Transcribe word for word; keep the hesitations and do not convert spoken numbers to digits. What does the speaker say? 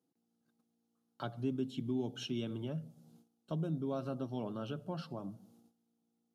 A gdyby ci było przyjemnie, to bym była zadowolona, że poszłam.